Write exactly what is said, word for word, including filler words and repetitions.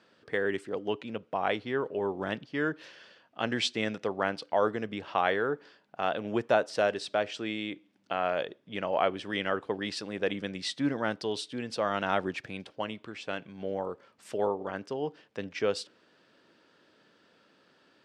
If you're looking to buy here or rent here, understand that the rents are going to be higher. Uh, and with that said, especially, uh, you know, I was reading an article recently that even these student rentals, students are on average paying twenty percent more for a rental than just